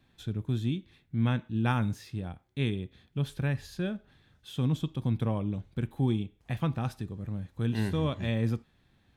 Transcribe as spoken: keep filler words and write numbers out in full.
fossero così, ma l'ansia e lo stress sono sotto controllo, per cui è fantastico per me. Questo mm-hmm. è esattamente